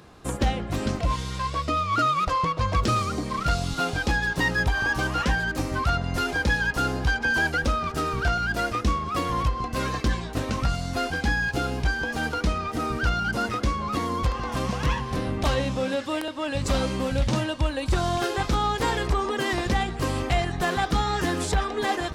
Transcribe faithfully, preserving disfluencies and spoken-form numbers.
Bulu bulu bulu can bulu bulu bulu yolda